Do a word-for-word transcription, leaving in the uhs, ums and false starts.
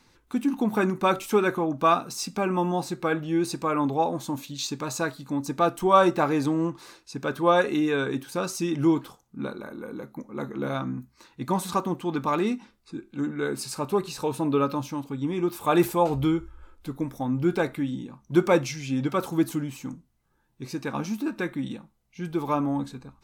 Que tu le comprennes ou pas, que tu sois d'accord ou pas, c'est pas le moment, c'est pas le lieu, c'est pas l'endroit, on s'en fiche, c'est pas ça qui compte, c'est pas toi et ta raison, c'est pas toi et, euh, et tout ça, c'est l'autre. La, la, la, la, la, la... Et quand ce sera ton tour de parler, le, le, ce sera toi qui sera au centre de l'attention, entre guillemets, et l'autre fera l'effort de te comprendre, de t'accueillir, de pas te juger, de pas trouver de solution, et cetera. Juste de t'accueillir, juste de vraiment, et cetera.